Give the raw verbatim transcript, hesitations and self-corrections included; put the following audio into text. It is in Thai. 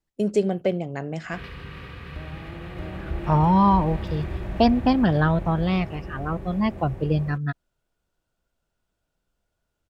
จริงๆมันเป็นอย่างนั้นไหมคะอ๋อโอเคเป็นเป็นเหมือนเราตอนแรกเลยค่ะเราตอนแรกก่อนไปเรียนดำน้ำ